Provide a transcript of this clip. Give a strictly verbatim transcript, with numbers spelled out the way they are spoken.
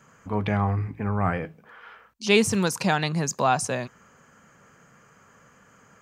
go down in a riot. Jason was counting his blessing.